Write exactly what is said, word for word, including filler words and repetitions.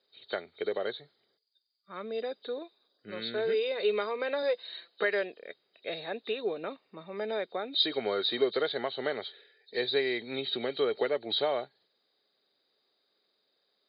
Stan, ¿qué te parece? Ah, mira tú, no uh-huh. sabía. Y más o menos de... Pero es antiguo, ¿no? Más o menos de cuándo. Sí, como del siglo trece más o menos. Es de un instrumento de cuerda pulsada.